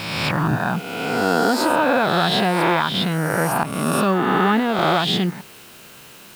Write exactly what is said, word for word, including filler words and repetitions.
Um, let's just talk about Russia's reaction for a second. So one of Russian